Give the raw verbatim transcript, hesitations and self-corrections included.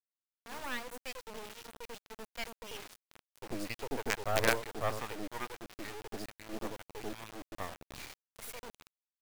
Não há expediente no período terceiro. O sítio secretário que faça a leitura do documento recebido da pessoa no estado.